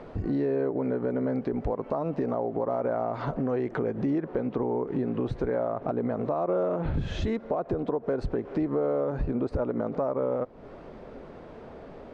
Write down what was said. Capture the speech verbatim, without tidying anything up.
E un eveniment important, inaugurarea noii clădiri pentru industria alimentară și poate într-o perspectivă industria alimentară